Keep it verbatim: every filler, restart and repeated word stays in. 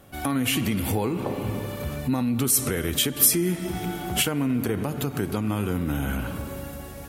Am ieșit din hol, m-am dus spre recepție și am întrebat-o pe doamna Lemaire.